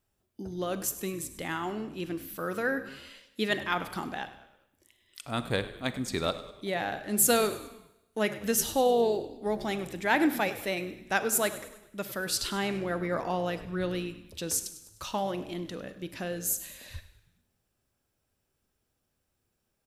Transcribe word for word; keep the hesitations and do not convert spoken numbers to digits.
lugs things down even further, even out of combat. Okay, I can see that. Yeah, and so like this whole role-playing with the dragon fight thing, that was like the first time where we were all like really just calling into it, because